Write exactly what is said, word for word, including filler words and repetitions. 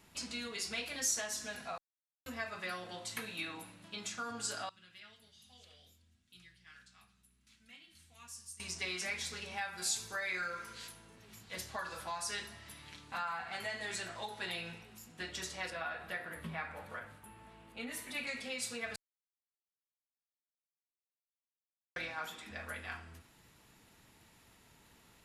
to do is make an assessment of what you have available to you in terms of an available hole in your countertop. Many faucets these days actually have the sprayer as part of the faucet, uh, and then there's an opening that just has a decorative cap over it. In this particular case, we have a show you how to do that right now.